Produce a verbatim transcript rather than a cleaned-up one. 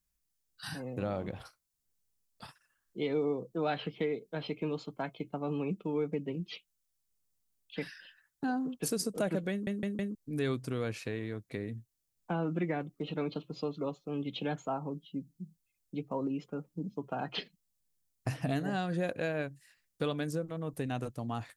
É, Droga. eu, eu acho que, eu achei que meu sotaque estava muito evidente. Que as Não, seu pessoas, sotaque é bem, bem, bem, bem neutro, eu achei, ok. ah, obrigado, porque geralmente as pessoas gostam de tirar sarro de, de paulista, do sotaque. É, É, não, já, é, pelo menos eu não notei nada tão marcante